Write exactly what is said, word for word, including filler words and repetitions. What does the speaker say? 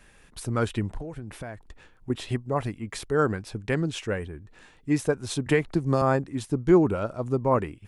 The most important fact which hypnotic experiments have demonstrated is that the subjective mind is the builder of the body.